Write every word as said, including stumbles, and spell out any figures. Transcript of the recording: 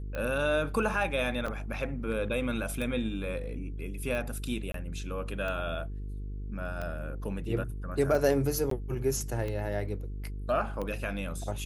أه بكل حاجة يعني. أنا بح- بحب دايما الأفلام ال- اللي فيها تفكير، يعني مش اللي هو كده ما كوميدي بس يب- يبقى مثلا. ذا انفيزبل جيست هي هيعجبك. صح، هو بيحكي عن إيه أصلا؟